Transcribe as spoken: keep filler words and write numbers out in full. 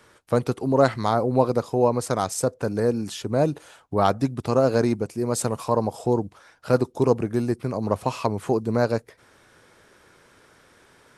فانت تقوم رايح معاه، قوم واخدك هو مثلا على الثابته اللي هي الشمال، ويعديك بطريقه غريبه، تلاقيه مثلا خرمك خرم، خد الكرة برجلين الاتنين، قام رافعها من فوق دماغك.